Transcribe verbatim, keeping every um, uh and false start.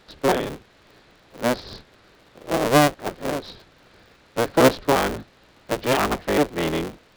explain this work of his. The first one, The Geometry of Meaning,